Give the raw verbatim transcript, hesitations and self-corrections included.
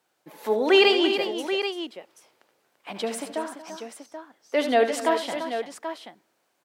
Flee to Egypt. Flee to Egypt. And Joseph does. And Joseph does. There's no discussion. There's no discussion.